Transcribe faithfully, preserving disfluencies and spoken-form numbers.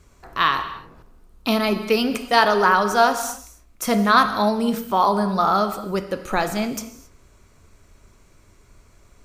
at. And I think that allows us to not only fall in love with the present,